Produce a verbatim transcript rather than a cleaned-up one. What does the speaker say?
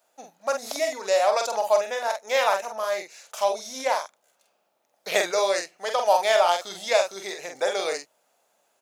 มันเหี้ยอยู่แล้วเราจะมองเขาในแง่ร้ายทำไมเขาเหี้ยเห็นเลยไม่ต้องมองแง่ร้ายคือเหี้ยคือเห็นได้เลย